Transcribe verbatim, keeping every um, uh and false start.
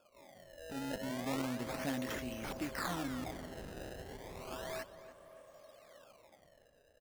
Let my world of fantasies become